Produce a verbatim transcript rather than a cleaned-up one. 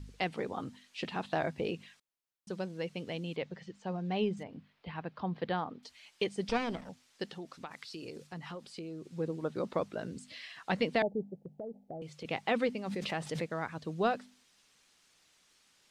everyone should have therapy, of whether they think they need it because it's so amazing to have a confidant. It's a journal that talks back to you and helps you with all of your problems. I think therapy is just a safe space to get everything off your chest, to figure out how to work